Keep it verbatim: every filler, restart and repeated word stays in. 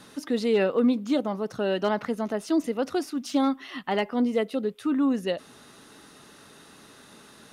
Ce que j'ai euh, omis de dire dans, votre, dans la présentation, c'est votre soutien à la candidature de Toulouse